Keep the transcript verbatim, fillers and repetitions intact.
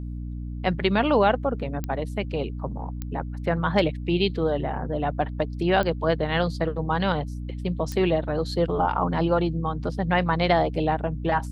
En primer lugar, porque me parece que el- como la cuestión más del espíritu, de la, de la perspectiva que puede tener un ser humano es, es imposible reducirla a un algoritmo, entonces no hay manera de que la reemplace.